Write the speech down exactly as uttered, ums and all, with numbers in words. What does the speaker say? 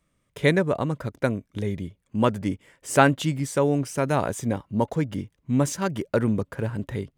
ꯈꯦꯟꯅꯕ ꯑꯃꯈꯛꯇꯪ ꯂꯩꯔꯤ ꯃꯗꯨꯗꯤ ꯁꯟꯆꯤꯒꯤ ꯁꯑꯣꯡ ꯁꯥꯗꯥ ꯑꯁꯤꯅ ꯃꯈꯣꯏꯒꯤ ꯃꯁꯥꯒꯤ ꯑꯔꯨꯝꯕ ꯈꯔ ꯍꯟꯊꯩ꯫